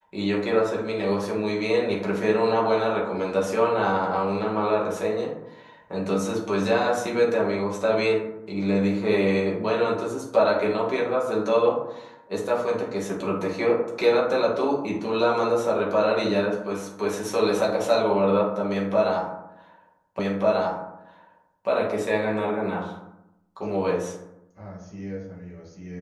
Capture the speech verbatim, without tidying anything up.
y yo quiero hacer mi negocio muy bien y prefiero una buena recomendación a, a una mala reseña. Entonces, pues ya, sí, vete, amigo, está bien. Y le dije, bueno, entonces para que no pierdas del todo esta fuente que se protegió, quédatela tú y tú la mandas a reparar y ya después, pues eso le sacas algo, ¿verdad? También para, también para, para que sea ganar, ganar. ¿Cómo ves? Así es, amigo, así es.